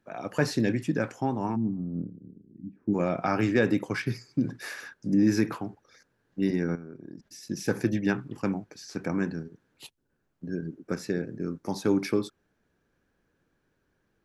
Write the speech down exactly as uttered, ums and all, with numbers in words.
Bah, après, c'est une habitude à prendre, hein. Heu, il faut a arriver à décrocher des écrans et heu, c'est ça fait du bien, vraiment, parce que ça permet de de passer de penser à autre chose.